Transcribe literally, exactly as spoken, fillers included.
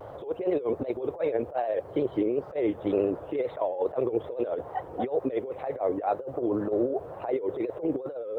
昨天那个美国的官员在进行背景介绍当中说呢，由美国财长亚德布卢，还有这个中国的